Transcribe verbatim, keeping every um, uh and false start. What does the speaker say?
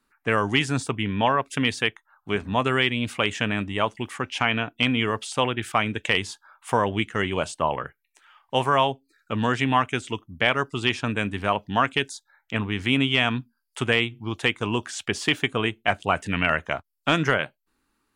There are reasons to be more optimistic, with moderating inflation and the outlook for China and Europe solidifying the case for a weaker U S dollar. Overall, emerging markets look better positioned than developed markets, and within E M, today we'll take a look specifically at Latin America. Andre.